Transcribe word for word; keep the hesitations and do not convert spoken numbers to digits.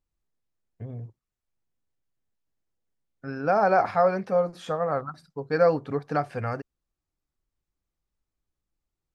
مم. لا لا، حاول انت برضه تشتغل على نفسك وكده، وتروح تلعب في نوادي.